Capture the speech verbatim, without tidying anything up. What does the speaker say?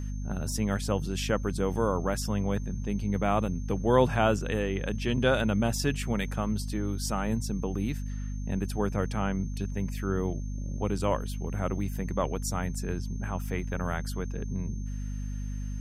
uh, seeing ourselves as shepherds over, or wrestling with and thinking about. And the world has a agenda and a message when it comes to science and belief, and it's worth our time to think through what is ours. What, how do we think about what science is, and how faith interacts with it, and